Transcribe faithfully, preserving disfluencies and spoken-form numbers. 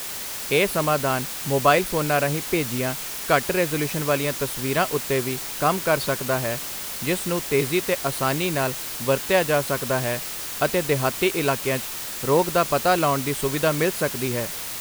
ਇਹ ਸਮਾਧਾਨ ਮੋਬਾਈਲ ਫੋਨਾਂ ਰਾਹੀਂ ਭੇਜੀਆਂ ਘੱਟ ਰੈਜ਼ੋਲਿਊਸ਼ਨ ਵਾਲੀਆਂ ਤਸਵੀਰਾਂ ਉੱਤੇ ਵੀ ਕੰਮ ਕਰ ਸਕਦਾ ਹੈ, ਜਿਸ ਨੂੰ ਤੇਜ਼ੀ ਤੇ ਆਸਾਨੀ ਨਾਲ ਵਰਤਿਆ ਜਾ ਸਕਦਾ ਹੈ ਅਤੇ ਦਿਹਾਤੀ ਇਲਾਕਿਆਂ 'ਚ ਰੋਗ ਦਾ ਪਤਾ ਲਾਉਣ ਦੀ ਸੁਵਿਧਾ ਮਿਲ ਸਕਦੀ ਹੈ।